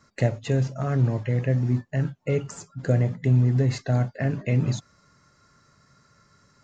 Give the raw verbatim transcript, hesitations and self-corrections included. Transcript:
Captures are notated with an X connecting with the start and end.